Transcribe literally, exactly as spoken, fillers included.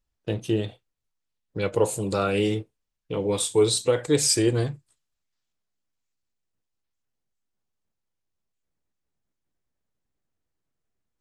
Tem que me aprofundar aí em algumas coisas para crescer, né?